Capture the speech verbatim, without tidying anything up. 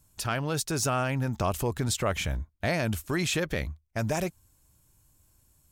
Timeless design and thoughtful construction, and free shipping, and that